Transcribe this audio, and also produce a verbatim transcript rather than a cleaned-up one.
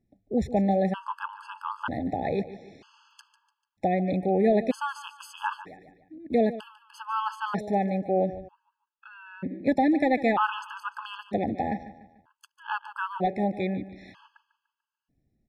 uskonnollisen kokemuksen tai, tai niin kuin jollekin, jollekin se voi olla sellaista vaan niin kuin, jotain, mikä tekee arjesta vaikka miellyttävämpää. Pukeutua vaikka johonkin